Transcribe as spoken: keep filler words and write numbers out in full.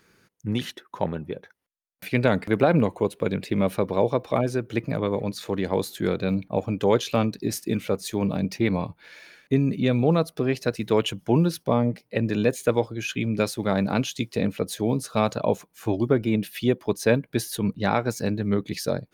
nicht kommen wird. Vielen Dank. Wir bleiben noch kurz bei dem Thema Verbraucherpreise, blicken aber bei uns vor die Haustür, denn auch in Deutschland ist Inflation ein Thema. In ihrem Monatsbericht hat die Deutsche Bundesbank Ende letzter Woche geschrieben, dass sogar ein Anstieg der Inflationsrate auf vorübergehend vier Prozent bis zum Jahresende möglich sei.